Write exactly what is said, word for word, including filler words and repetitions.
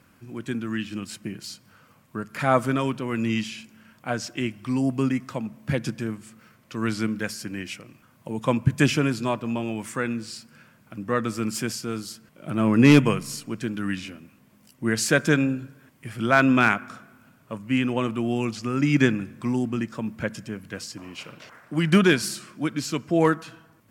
within the regional space. We're carving out our niche as a globally competitive tourism destination. Our competition is not among our friends and brothers and sisters and our neighbors within the region. We are setting a landmark of being one of the world's leading globally competitive destinations. We do this with the support